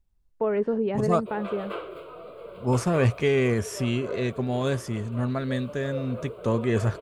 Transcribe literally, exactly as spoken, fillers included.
por esos días Vos, de la sa- infancia. vos sabés que sí, eh, como vos decís, normalmente en TikTok y esas